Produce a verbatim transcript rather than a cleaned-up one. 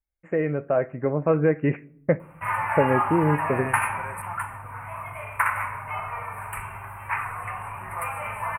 Você ainda tá aqui, que eu vou fazer aqui. Também aqui, tá vendo?